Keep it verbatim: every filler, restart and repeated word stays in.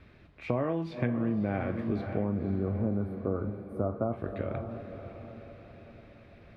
Charles Henry Madge was born in Johannesburg, South Africa.